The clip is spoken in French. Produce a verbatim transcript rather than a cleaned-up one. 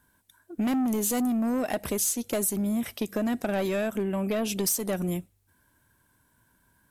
Même les animaux apprécient Casimir qui connaît par ailleurs le langage de ces derniers.